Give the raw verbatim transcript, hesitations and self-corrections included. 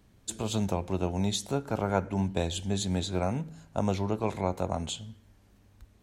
És presentar el protagonista carregat d'un pes més i més gran a mesura que el relat avança.